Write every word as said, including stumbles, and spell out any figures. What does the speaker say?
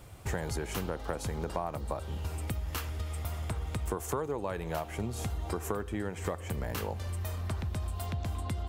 transition by pressing the bottom button. For further lighting options, refer to your instruction manual.